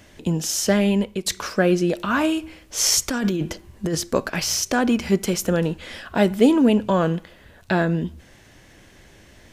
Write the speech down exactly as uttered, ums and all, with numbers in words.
insane. It's crazy. I studied this book. I studied her testimony. I then went on um,